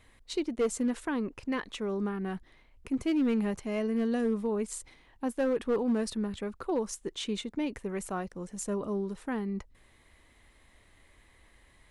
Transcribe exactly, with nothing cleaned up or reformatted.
She did this in a frank, natural manner, continuing her tale in a low voice, as though it were almost a matter of course that she should make the recital to so old a friend.